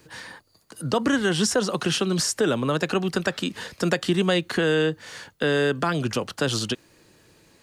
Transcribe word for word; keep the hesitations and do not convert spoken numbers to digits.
Dobry reżyser z określonym stylem. Bo nawet jak robił ten taki, ten taki remake y, y, Bang Job też z